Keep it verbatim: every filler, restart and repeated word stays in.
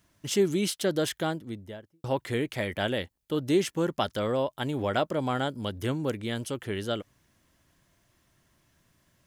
एकुणशे वीसच्या दशकांत विद्यार्थी हो खेळ खेळटाले, तो देशभर पातळ्ळो आनी व्हडा प्रमाणांत मध्यमवर्गियांचो खेळ जालो.